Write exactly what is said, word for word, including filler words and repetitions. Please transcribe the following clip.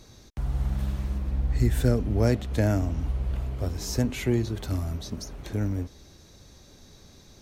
He felt weighed down by the centuries of time since the pyramids.